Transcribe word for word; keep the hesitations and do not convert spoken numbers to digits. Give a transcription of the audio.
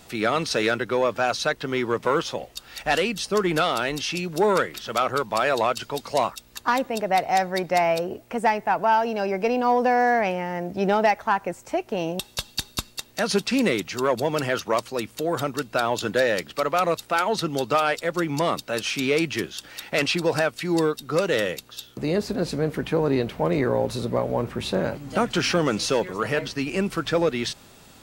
fiance undergo a vasectomy reversal. At age thirty-nine, she worries about her biological clock. I think of that every day because I thought, well, you know, you're getting older and you know that clock is ticking. As a teenager, a woman has roughly four hundred thousand eggs, but about one thousand will die every month as she ages, and she will have fewer good eggs. The incidence of infertility in twenty-year-olds is about one percent. Doctor Sherman Silver heads the infertility